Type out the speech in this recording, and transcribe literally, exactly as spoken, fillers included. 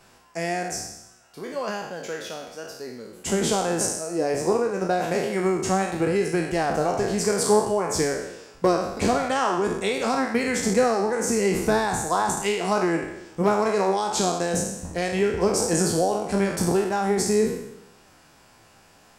And do we know what happened to Trayshawn? Because that's a big move. Trayshawn is, uh, yeah, he's a little bit in the back, making a move, trying to, but he has been gapped. I don't think he's going to score points here. But coming now with eight hundred meters to go, we're going to see a fast last eight hundred. We might want to get a watch on this. And you, looks, is this Walden coming up to the lead now here, Steve?